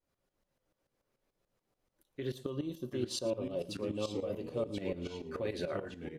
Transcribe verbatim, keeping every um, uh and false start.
It is believed that these satellites were known by the code name Quasar.